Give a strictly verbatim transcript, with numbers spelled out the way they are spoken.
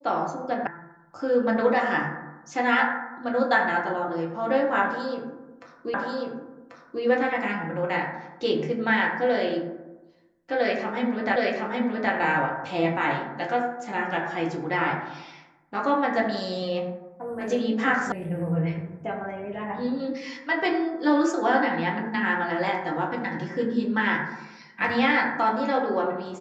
ต่อสู้กันคือมนุษย์อะค่ะชนะมนุษย์ต่างดาวตลอดเลยเพราะด้วยความที่วิธีวิวัฒนาการของมนุษย์อะเก่งขึ้นมากก็เลยก็เลยทำให้มนุษย์เลยทำให้มนุษย์ต่างดาวอะแพ้ไปแล้วก็ชนะกับไคจูได้แล้วก็มันจะมีมันจะมีภาคไม่ดูเลยจำอะไรไม่ได้มันเป็นเรารู้สึกว่าหนังเนี้ยมันนานมาแล้วแหละแต่ว่าเป็นหนังที่ขึ้นฮิตมากอันนี้ตอนที่เราดูมันมี